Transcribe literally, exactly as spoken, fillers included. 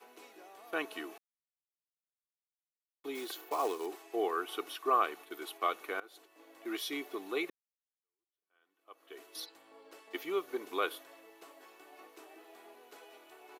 Thank you. Please follow or subscribe to this podcast to receive the latest and updates. If you have been blessed